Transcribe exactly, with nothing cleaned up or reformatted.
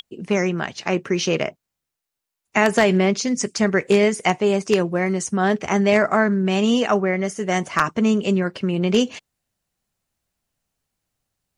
very much. I appreciate it. As I mentioned, September is F A S D Awareness Month, and there are many awareness events happening in your community.